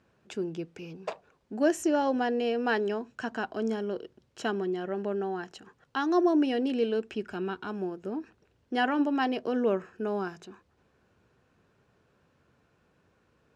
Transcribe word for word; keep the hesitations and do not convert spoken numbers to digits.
chung' gi piny. Gwesi Wauma ne manyo kaka onyalo chamo Nyarombo nowacho. Ang'o momiyo nililo pi kama amodho? Nyarombo mane oluor nowacho.